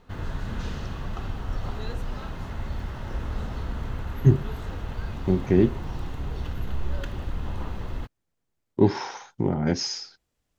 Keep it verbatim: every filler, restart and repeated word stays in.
Ok. Uf, no, es